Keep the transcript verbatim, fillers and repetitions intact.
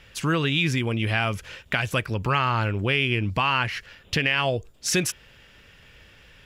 It's really easy when you have guys like LeBron and Wade and Bosh to now, since